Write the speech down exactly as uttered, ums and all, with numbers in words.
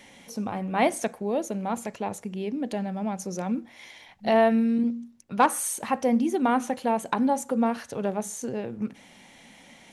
Zum einen Meisterkurs, ein Masterclass gegeben mit deiner Mama zusammen. Ähm, was hat denn diese Masterclass anders gemacht oder was äh,